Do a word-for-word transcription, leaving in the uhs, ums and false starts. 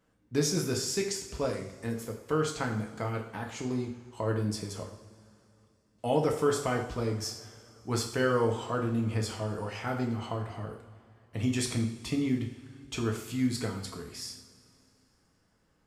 This is the sixth plague, and it's the first time that God actually hardens his heart. All the first five plagues was Pharaoh hardening his heart or having a hard heart, and he just continued to refuse God's grace.